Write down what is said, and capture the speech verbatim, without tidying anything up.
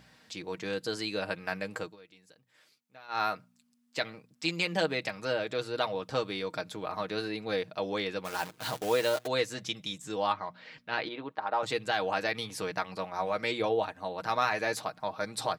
我觉得这是一个很难能可贵的精神。那讲今天特别讲这个，就是让我特别有感触，然后就是因为呃我也这么烂，我也的我也是井底之蛙哈。那一路打到现在，我还在溺水当中啊，我还没游完哈，我他妈还在喘哦，很喘